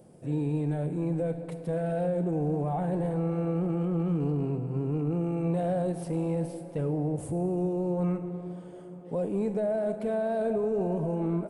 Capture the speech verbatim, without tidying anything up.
الذين إذا اكتالوا على الناس يستوفون وإذا كالوهم